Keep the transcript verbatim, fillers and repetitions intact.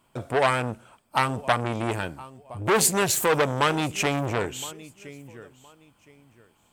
Puan ang pamilihan. Business for the money changers.